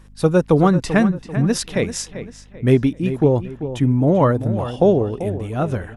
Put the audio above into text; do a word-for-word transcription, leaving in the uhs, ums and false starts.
so that the one-tenth in this case may be equal to more than the whole in the other.